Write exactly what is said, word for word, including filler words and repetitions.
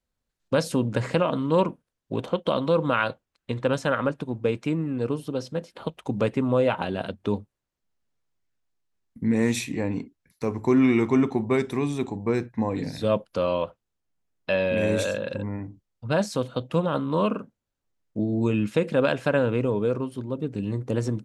بس وتدخله على النار وتحطه على النار مع، انت مثلا عملت كوبايتين رز بسمتي، تحط كوبايتين ميه على قدهم. ماشي يعني. طب كل كل كوباية رز كوباية مية يعني؟ بالظبط اه. ماشي آه، تمام. بس وتحطهم على النار. والفكرة بقى الفرق ما بينه وبين الرز الأبيض، إن أنت لازم